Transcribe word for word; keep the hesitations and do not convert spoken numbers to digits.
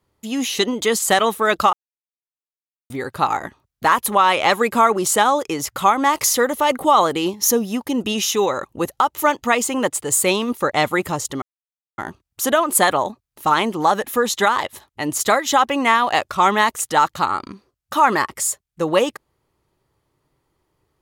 You shouldn't just settle for a car. Your car. That's why every car we sell is CarMax certified quality, so you can be sure with upfront pricing that's the same for every customer. So don't settle. Find love at first drive and start shopping now at CarMax dot com. CarMax, the way